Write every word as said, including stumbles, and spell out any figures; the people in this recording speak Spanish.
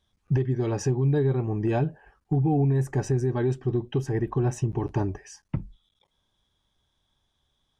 Debido a la Segunda Guerra Mundial, hubo una escasez de varios productos agrícolas importantes.